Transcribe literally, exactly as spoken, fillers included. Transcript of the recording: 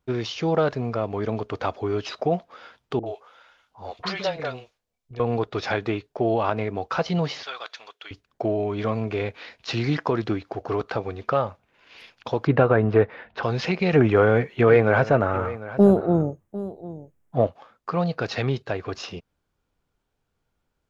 그 쇼라든가 뭐 이런 것도 다 보여주고 또 어, 풀장이랑 이런 것도 잘 돼 있고 안에 뭐 카지노 시설 같은 것도 있고 이런 게 즐길 거리도 있고 그렇다 보니까 거기다가 이제 전 세계를 여, 여행을 하잖아. 어, 어. 어, 그러니까 재미있다 이거지.